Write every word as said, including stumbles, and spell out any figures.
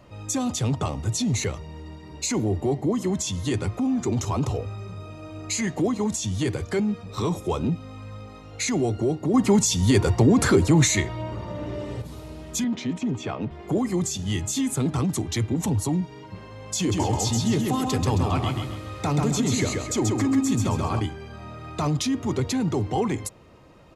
加强党的建设，是我国国有企业的光荣传统，是国有企业的根和魂，是我国国有企业的独特优势。坚持建强国有企业基层党组织不放松，确保企业发展到哪里，党的建设就跟进到哪里。党支部的战斗堡垒